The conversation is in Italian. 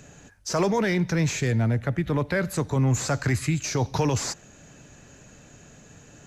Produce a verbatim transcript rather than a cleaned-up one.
Salomone entra in scena nel capitolo terzo con un sacrificio colossale.